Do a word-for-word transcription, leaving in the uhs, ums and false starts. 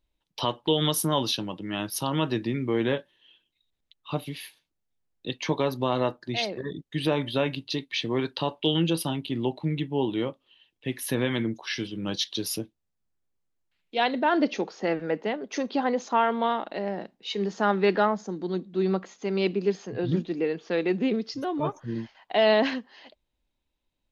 Tatlı olmasına alışamadım yani. Sarma dediğin böyle hafif, e, çok az baharatlı işte. Evet. Güzel güzel gidecek bir şey. Böyle tatlı olunca sanki lokum gibi oluyor. Pek sevemedim kuş üzümünü açıkçası. Yani ben de çok sevmedim. Çünkü hani sarma, e, şimdi sen vegansın, bunu duymak istemeyebilirsin. Hı hı. Özür dilerim söylediğim için ama Estağfurullah. e,